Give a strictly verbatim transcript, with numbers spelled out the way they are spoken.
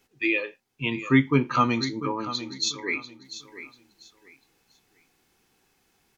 the uh, infrequent comings and goings in the street.